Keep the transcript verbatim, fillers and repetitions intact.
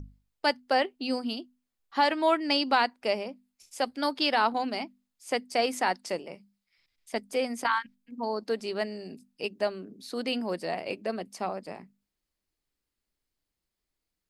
पथ पर यूं ही हर मोड़ नई बात कहे, सपनों की राहों में सच्चाई साथ चले। सच्चे इंसान हो तो जीवन एकदम सूदिंग हो जाए, एकदम अच्छा हो जाए।